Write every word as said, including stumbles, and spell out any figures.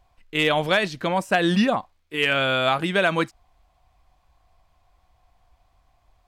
Et en vrai, j'ai commencé à le lire et euh, arrivé à la moitié.